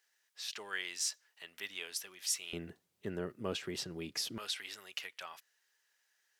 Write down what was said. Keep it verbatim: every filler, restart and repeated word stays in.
stories and videos that we've seen in the most recent weeks, most recently kicked off